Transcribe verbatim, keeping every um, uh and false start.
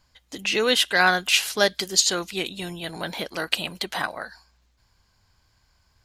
The Jewish Granach fled to the Soviet Union when Hitler came to power.